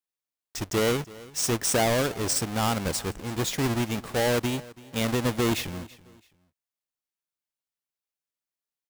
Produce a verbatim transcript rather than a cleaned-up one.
Today, Sig Sauer is synonymous with industry-leading quality and innovation.